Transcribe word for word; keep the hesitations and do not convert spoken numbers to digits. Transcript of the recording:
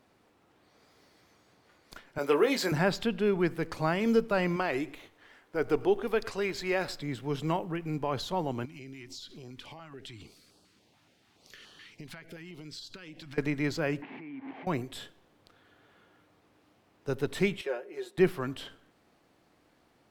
And the reason has to do with the claim that they make that the book of Ecclesiastes was not written by Solomon in its entirety. In fact, they even state that it is a key point that the teacher is different